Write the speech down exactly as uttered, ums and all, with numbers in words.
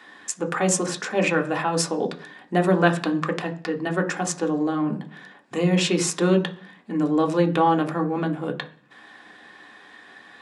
the priceless treasure of the household, never left unprotected, never trusted alone. There she stood in the lovely dawn of her womanhood.